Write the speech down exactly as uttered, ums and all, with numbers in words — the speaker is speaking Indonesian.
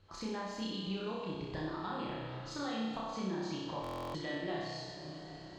vaksinasi ideologi di tanah air selain vaksinasi covid sembilan belas.